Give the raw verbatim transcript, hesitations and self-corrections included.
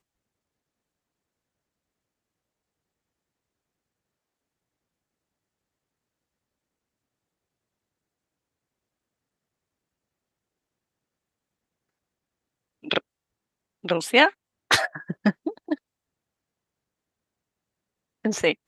Ru ¿Rusia? Sí.